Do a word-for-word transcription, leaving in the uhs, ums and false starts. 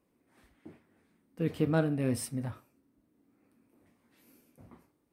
또 이렇게 마련되어 있습니다.